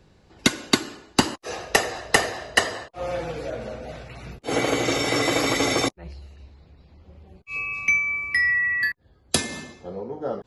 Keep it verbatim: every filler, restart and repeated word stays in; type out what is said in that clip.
Tá no lugar.